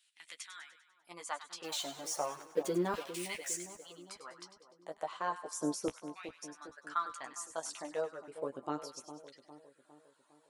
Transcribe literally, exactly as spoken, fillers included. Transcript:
At the time, in his agitation, he saw, but did not fix any meaning to it, that the half of some silken creepers among the contents thus turned over before the box was locked.